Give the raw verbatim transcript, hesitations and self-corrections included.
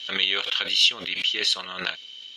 La meilleure tradition des pièces, on en a